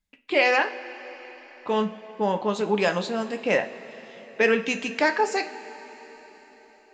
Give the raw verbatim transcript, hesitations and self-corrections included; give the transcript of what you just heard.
Queda con, con, con seguridad, no sé dónde queda, pero el Titicaca se,